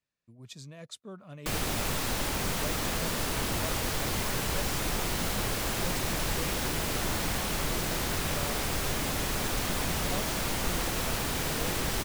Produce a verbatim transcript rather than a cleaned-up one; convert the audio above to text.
which is an expert on aviation.